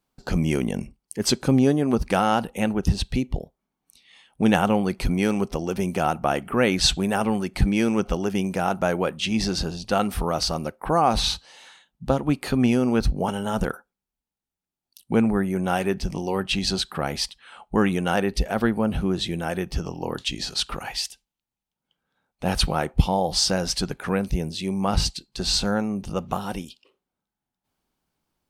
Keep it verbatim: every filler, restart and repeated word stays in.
communion. It's a communion with God and with his people. We not only commune with the living God by grace, we not only commune with the living God by what Jesus has done for us on the cross, but we commune with one another. When we're united to the Lord Jesus Christ, we're united to everyone who is united to the Lord Jesus Christ. That's why Paul says to the Corinthians, you must discern the body.